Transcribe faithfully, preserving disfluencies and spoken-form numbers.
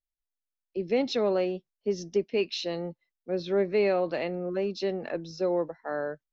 Eventually, his depiction was revealed and Legion absorbed her.